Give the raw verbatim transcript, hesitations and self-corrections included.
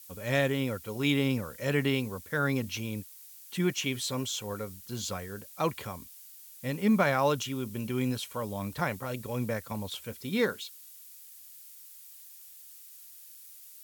of adding or deleting or editing, repairing a gene to achieve some sort of desired outcome. And in biology, we've been doing this for a long time, probably going back almost fifty years.